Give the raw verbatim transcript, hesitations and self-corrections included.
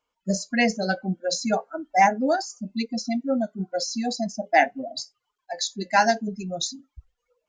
Després de la compressió amb pèrdues, s'aplica sempre una compressió sense pèrdues, explicada a continuació.